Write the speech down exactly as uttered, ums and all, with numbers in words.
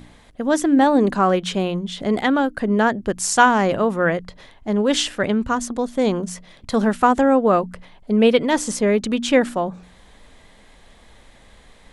It was a melancholy change, and Emma could not but sigh over it, and wish for impossible things, till her father awoke, and made it necessary to be cheerful.